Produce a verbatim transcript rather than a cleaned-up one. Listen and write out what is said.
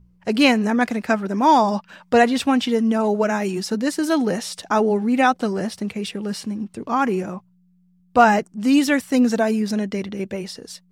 Again, I'm not going to cover them all, but I just want you to know what I use. So this is a list. I will read out the list in case you're listening through audio. But these are things that I use on a day-to-day basis.